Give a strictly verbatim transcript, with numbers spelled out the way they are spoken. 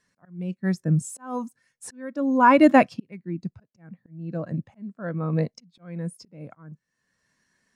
are makers themselves. So we are delighted that Kate agreed to put down her needle and pen for a moment to join us today on